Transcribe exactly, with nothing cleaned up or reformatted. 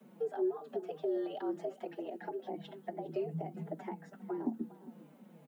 are not particularly artistically accomplished, but they do fit the text well.